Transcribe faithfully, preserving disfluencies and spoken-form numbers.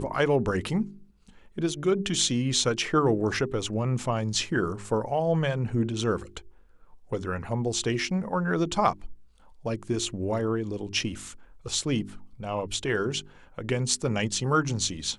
idol breaking, it is good to see such hero worship as one finds here for all men who deserve it, whether in humble station or near the top, like this wiry little chief, asleep, now upstairs, against the night's emergencies.